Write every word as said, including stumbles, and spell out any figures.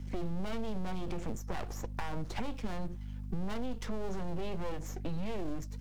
been many, many different steps um, taken, many tools and levers used